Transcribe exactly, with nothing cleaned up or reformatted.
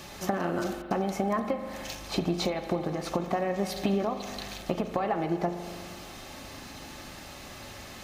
La mia insegnante ci dice appunto di ascoltare il respiro e che poi la meditazione